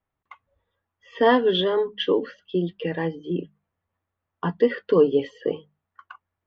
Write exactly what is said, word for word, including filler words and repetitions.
— Се вже-м чув скільки разів. А ти хто єси?